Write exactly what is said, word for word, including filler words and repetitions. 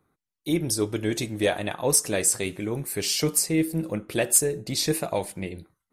Ebenso benötigen wir eine Ausgleichsregelung für Schutzhäfen und Plätze, die Schiffe aufnehmen.